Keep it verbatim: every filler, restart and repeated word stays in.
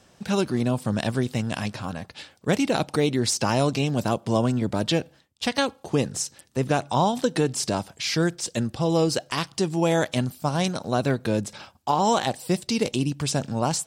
Pellegrino from Everything Iconic. Ready to upgrade your style game without blowing your budget? Check out Quince. They've got all the good stuff, shirts and polos, activewear, and fine leather goods, all at fifty to eighty percent less